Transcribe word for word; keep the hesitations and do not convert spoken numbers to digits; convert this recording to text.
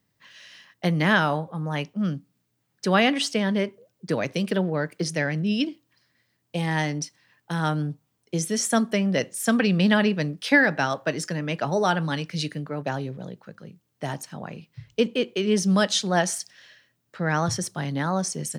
And now I'm like, hmm, do I understand it? Do I think it'll work? Is there a need? And um, is this something that somebody may not even care about, but is going to make a whole lot of money because you can grow value really quickly? That's how I, it, it, it is much less paralysis by analysis